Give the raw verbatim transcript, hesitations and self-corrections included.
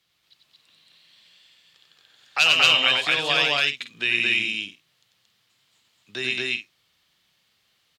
I don't know. I, don't know. I, feel, I feel like, like the the, the